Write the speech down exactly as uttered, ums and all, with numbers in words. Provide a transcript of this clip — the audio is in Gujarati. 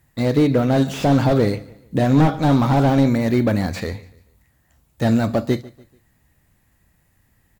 મેરી ડોનાલ્ડસન હવે ડેનમાર્કના મહારાણી મેરી બન્યા છે. તેમના પતિ